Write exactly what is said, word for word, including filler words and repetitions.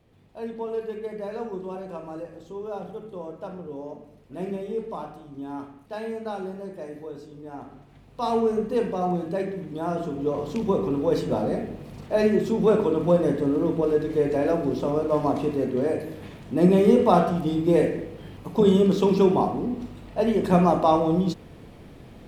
အဲ့ဒီ political dialogue ကိုသွားတဲ့အခါမှာလည်းအစိုးရလွှတ်တော်တပ်မတော်နိုင်ငံရေးပါတီများတိုင်းရင်းသားလက်နက်ကိုင်ဖွဲ့စည်းများပါဝင်တဲ့ပါဝင်တိုက်တူများဆိုပြီးတော့အစုဖွဲ့ခုနှစ်ဖွဲ့ရှိပါတယ်အဲ့ဒီအစုဖွဲ့ခုနှစ်ဖွဲ့နဲ့ကျွန်တော်တို့ political dialogue ကိုဆောင်ရွက်တော့မှဖြစ်တဲ့အတွက်နိုင်ငံရေးပါတီတွေကအခွင့်အရေးမဆုံးရှုံးပါဘူးအဲ့ဒီအခါမှာပါဝင်ပြီး